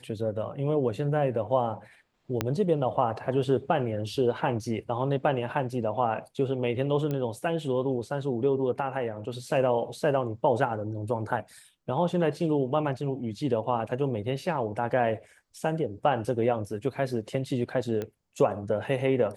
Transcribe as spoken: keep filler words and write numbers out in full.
觉得，因为我现在的话，我们这边的话，它就是半年是旱季，然后那半年旱季的话，就是每天都是那种三十多度、三十五六度的大太阳，就是晒到晒到你爆炸的那种状态。然后现在进入慢慢进入雨季的话，它就每天下午大概三点半这个样子就开始天气就开始转的黑黑的，